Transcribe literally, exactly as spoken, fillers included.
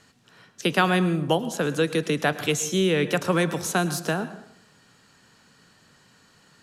Ce qui est quand même bon, ça veut dire que tu es apprécié quatre-vingts pour cent du temps.